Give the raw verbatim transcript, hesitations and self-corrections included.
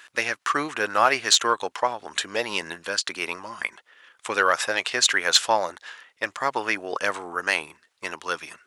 They have proved a knotty historical problem to many in investigating mine, for their authentic history has fallen, and probably will ever remain, in oblivion.